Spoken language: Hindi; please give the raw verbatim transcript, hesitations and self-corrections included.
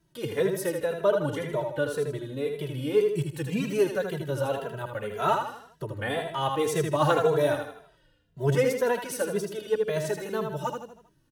कि हेल्थ सेंटर पर मुझे डॉक्टर से मिलने के लिए इतनी देर तक इंतजार करना पड़ेगा, तो मैं आपे से बाहर हो गया। मुझे इस तरह की सर्विस के लिए पैसे देना बहुत